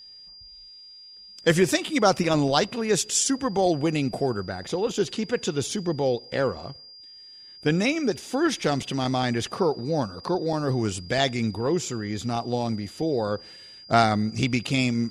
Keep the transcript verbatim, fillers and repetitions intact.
If you're thinking about the unlikeliest Super Bowl winning quarterback, so let's just keep it to the Super Bowl era, the name that first jumps to my mind is Kurt Warner. Kurt Warner, who was bagging groceries not long before um, he became